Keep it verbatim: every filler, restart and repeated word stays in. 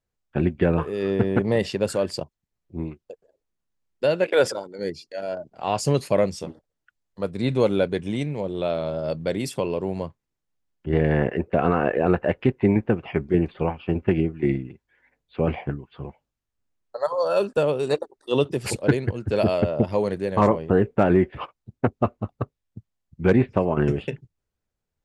خليك جدع. إيه ماشي، ده سؤال سهل. مم. ده ده كده سهل ماشي. آه، عاصمة فرنسا، مدريد ولا برلين ولا باريس ولا روما؟ يا انت، انا انا اتاكدت ان انت بتحبني بصراحه عشان انت جايب لي سؤال حلو بصراحه. انا قلت لقيتك غلطت في سؤالين، قلت لا هون الدنيا عرفت، شوية. عرفت عليك. باريس طبعا يا باشا.